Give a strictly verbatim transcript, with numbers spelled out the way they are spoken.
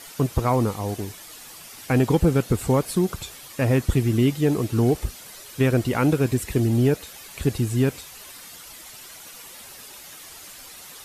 und braune Augen. Eine Gruppe wird bevorzugt, erhält Privilegien und Lob, während die andere diskriminiert, kritisiert